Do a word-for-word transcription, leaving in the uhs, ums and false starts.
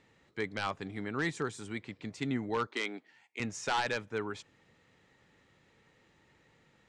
Big Mouth and Human Resources, we could continue working inside of the